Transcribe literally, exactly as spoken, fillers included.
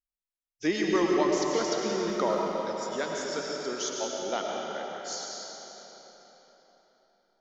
They were once classically regarded as the ancestors of lampreys.